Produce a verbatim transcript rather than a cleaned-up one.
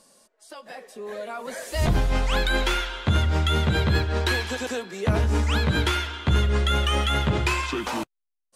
So back to what I was saying. Could, could, could be us.